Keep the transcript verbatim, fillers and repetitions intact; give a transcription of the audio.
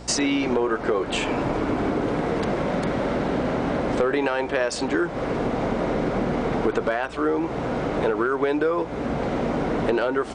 C motor coach, thirty-nine passenger, with a bathroom and a rear window and under